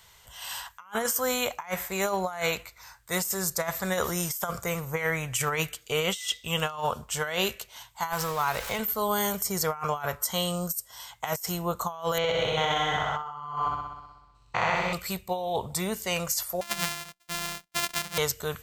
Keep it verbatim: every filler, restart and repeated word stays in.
Honestly, I feel like this is definitely something very Drake-ish. You know, Drake has a lot of influence. He's around a lot of things, as he would call it. And um, I think people do things for his good